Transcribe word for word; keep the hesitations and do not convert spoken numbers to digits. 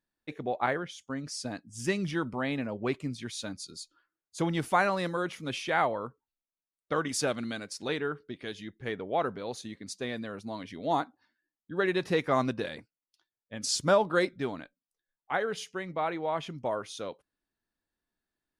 unmistakable Irish Spring scent zings your brain and awakens your senses. So when you finally emerge from the shower thirty-seven minutes later, because you pay the water bill so you can stay in there as long as you want, you're ready to take on the day and smell great doing it. Irish Spring Body Wash and Bar Soap.